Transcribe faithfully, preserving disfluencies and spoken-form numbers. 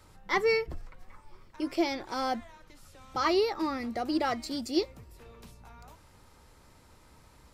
Ever, you can uh, buy it on w dot g g.